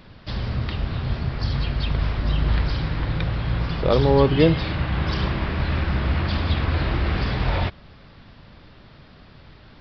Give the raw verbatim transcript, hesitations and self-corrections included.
წარმოვადგენთ